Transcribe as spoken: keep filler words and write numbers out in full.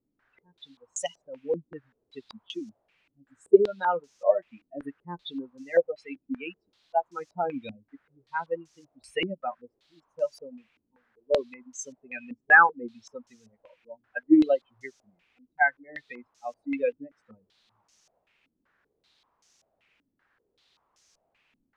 Captain Lasetta wanted fifty-two has the same amount of authority as a captain of an Airbus A three eighty. That's my time, guys. If you have anything to say about this, please tell someone below. Maybe something I missed out, maybe something that I got wrong. I'd really like to hear from you. I'm Tarek Merryface. I'll see you guys next time.